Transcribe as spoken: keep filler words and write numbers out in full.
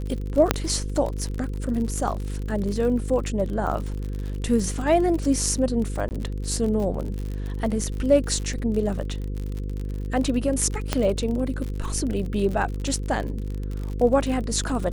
It brought his thoughts back from himself and his own fortunate love to his violently smitten friend, Sir Norman, and his plague-stricken beloved. And he began speculating what he could possibly be about just then, or what he had discovered